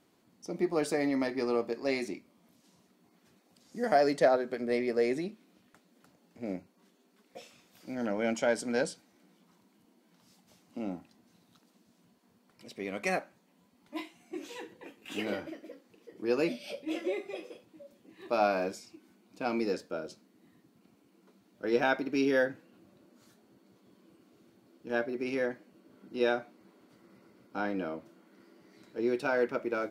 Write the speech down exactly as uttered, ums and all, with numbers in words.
Some people are saying you might be a little bit lazy. You're highly talented but maybe lazy? Hmm. I don't know, we want to try some of this? Hmm. Let's begin. Get up. Yeah. Really? Buzz. Tell me this, Buzz. Are you happy to be here? You happy to be here? Yeah? I know. Are you a tired puppy dog?